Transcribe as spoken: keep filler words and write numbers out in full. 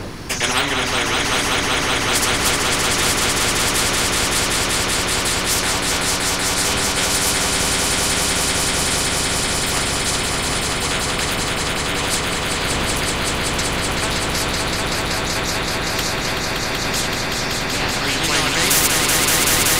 And I'm going to play